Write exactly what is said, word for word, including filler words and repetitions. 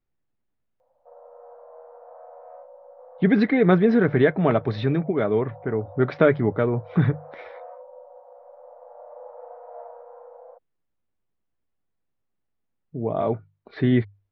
Yo pensé que más bien se refería como a la posición de un jugador, pero veo que estaba equivocado. Wow. Sí,